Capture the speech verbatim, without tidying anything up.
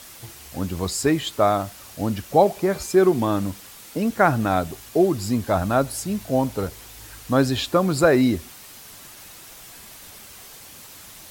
onde você está, onde qualquer ser humano, encarnado ou desencarnado, se encontra. Nós estamos aí.